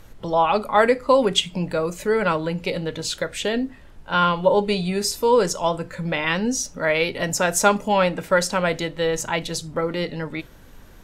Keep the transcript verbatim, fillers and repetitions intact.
blog article, which you can go through, and I'll link it in the description. Um, what will be useful is all the commands, right? And so at some point, the first time I did this, I just wrote it in a re